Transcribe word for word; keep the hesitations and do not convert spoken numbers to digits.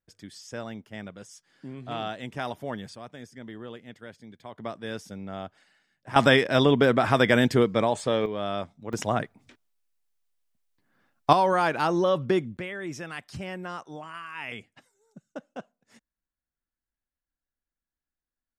to selling cannabis mm-hmm. uh, in California. So I think it's going to be really interesting to talk about this and uh, how they a little bit about how they got into it, but also uh, what it's like. All right, I love big berries, and I cannot lie.